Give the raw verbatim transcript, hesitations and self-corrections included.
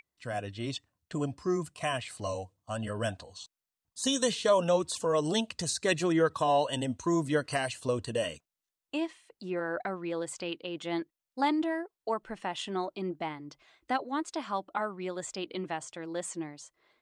strategies to improve cash flow on your rentals. See the show notes for a link to schedule your call and improve your cash flow today. If you're a real estate agent, lender, or professional in Bend that wants to help our real estate investor listeners,